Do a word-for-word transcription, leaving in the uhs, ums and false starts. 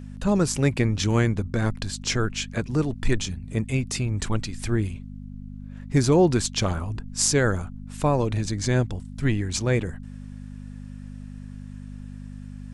Thomas Lincoln joined the Baptist Church at Little Pigeon in eighteen twenty-three. His oldest child, Sarah, followed his example three years later.